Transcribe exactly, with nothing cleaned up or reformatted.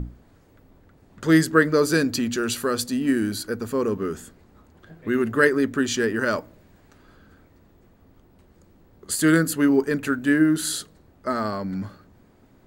Please bring those in, teachers, for us to use at the photo booth. We would greatly appreciate your help. Students, we will introduce um,